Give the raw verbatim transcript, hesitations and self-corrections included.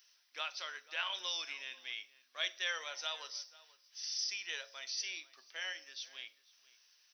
God started downloading in me right there as I was seated at my seat preparing this week.